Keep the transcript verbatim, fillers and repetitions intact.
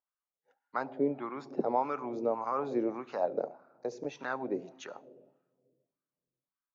من تو این دو روز تمام روزنامه ها رو زیر و رو کردم. اسمش نبوده هیچ جا.